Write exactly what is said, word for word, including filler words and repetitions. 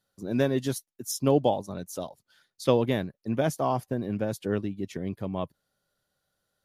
And then it just, it snowballs on itself. So again, invest often, invest early, get your income up.